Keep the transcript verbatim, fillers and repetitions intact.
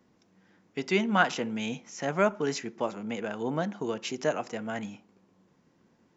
between March and May several police reports were made by woman who were cheated of their money